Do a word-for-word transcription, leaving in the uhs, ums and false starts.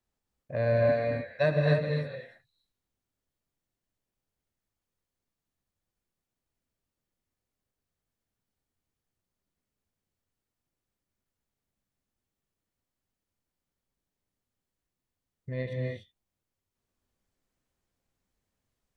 آه، ده بالنسبة. ماشي.